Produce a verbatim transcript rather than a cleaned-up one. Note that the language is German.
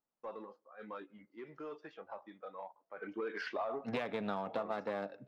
war dann auf einmal ihm ebenbürtig und hat ihn dann auch bei dem Duell geschlagen. Ja, genau, da war der